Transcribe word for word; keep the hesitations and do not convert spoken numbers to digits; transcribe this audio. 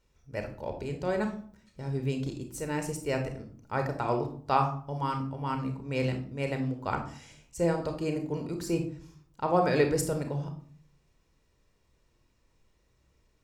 verkko-opintoina ja hyvinkin itsenäisesti ja aikatauluttaa oman, oman niin kuin mielen, mielen mukaan. Se on toki niin kuin yksi avoimen yliopiston niin kuin